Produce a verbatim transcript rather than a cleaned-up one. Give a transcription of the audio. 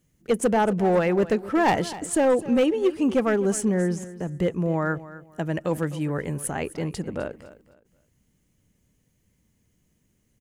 It's about a boy with a crush. So maybe you can give our listeners a bit more of an overview or insight into the book.